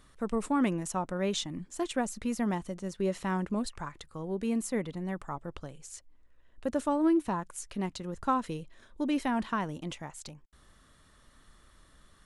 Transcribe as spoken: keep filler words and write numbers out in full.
For performing this operation, such recipes or methods as we have found most practical will be inserted in their proper place. But the following facts connected with coffee will be found highly interesting.